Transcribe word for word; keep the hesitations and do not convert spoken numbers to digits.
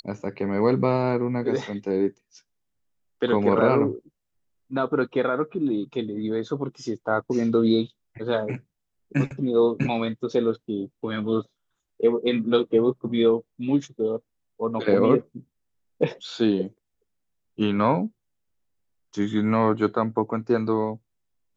hasta que me vuelva a dar una gastroenteritis. Pero qué Como raro. raro. No, pero qué raro que le, que le dio eso porque si estaba comiendo bien. O sea, hemos tenido momentos en los que comemos, en en los que hemos comido mucho peor o no comido. Peor, sí. Y no, sí, sí, no, yo tampoco entiendo